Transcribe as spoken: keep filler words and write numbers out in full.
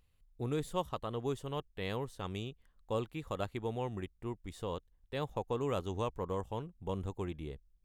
ঊনৈশ শ সাতানব্বৈ চনত তেওঁৰ স্বামী কল্কি সদাশিৱমৰ মৃত্যুৰ পিছত তেওঁ সকলো ৰাজহুৱা প্ৰদৰ্শন বন্ধ কৰি দিয়ে।